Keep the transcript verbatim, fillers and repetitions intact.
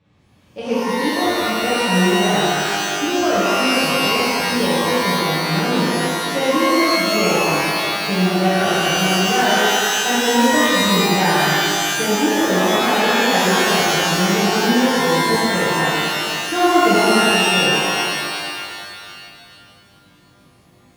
Ejecutivo empresa militar. Tipo de activo y exceso de autonomía. Servicios directos. Seguridad de personalidades. Camionetas blindadas. Servicio de baja velocidad en el camino de su empresa. Somos de una empresa.